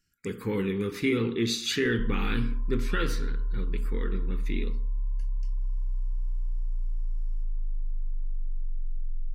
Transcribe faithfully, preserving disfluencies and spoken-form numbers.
The Court of Appeal is chaired by the President of the Court of Appeal.